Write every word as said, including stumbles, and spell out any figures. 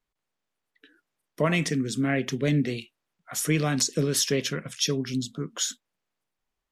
Bonington was married to Wendy, a freelance illustrator of children's books.